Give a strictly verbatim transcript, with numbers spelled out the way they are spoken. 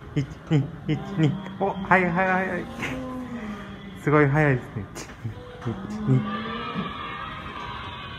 いちにいちにおはいはいはいはいすごい早いですね。いちに